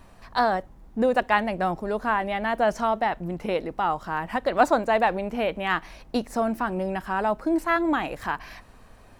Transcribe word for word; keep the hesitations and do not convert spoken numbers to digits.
เอ่อดูจากการแต่งตัวของคุณลูกค้าเนี่ยน่าจะชอบแบบวินเทจหรือเปล่าคะถ้าเกิดว่าสนใจแบบวินเทจเนี่ยอีกโซนฝั่งนึงนะคะเราเพิ่งสร้างใหม่ค่ะ